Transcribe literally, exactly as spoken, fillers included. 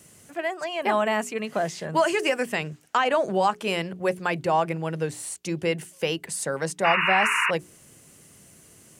confidently and yeah. no one asks you any questions. Well, here's the other thing. I don't walk in with my dog in one of those stupid fake service dog vests. Like,